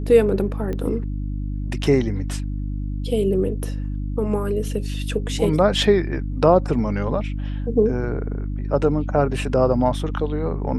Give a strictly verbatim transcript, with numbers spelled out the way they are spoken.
Duyamadım, pardon. Dikey limit. Dikey limit. O maalesef çok şey. Bunlar şey dağa tırmanıyorlar. Hı hı. Ee, adamın kardeşi dağda mahsur kalıyor. Onu